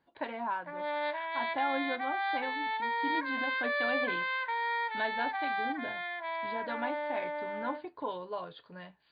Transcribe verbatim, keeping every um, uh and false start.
super errado. Até hoje eu não sei em que medida foi que eu errei. Mas a segunda já deu mais certo. Não ficou, lógico, né?